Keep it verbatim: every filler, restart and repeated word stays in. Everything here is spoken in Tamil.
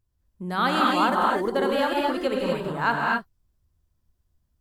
நாயை வாரத்துக்கு ஒரு தடவையாவது குளிக்க வைக்க மாட்டியா?